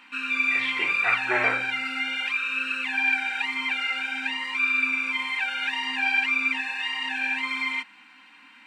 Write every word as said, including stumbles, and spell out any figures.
Es stinkt nach Öl.